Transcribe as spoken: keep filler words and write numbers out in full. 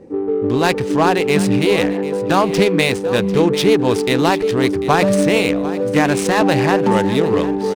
Black Friday is here. Don't miss the Docebo electric bike sale. Get seven hundred euros.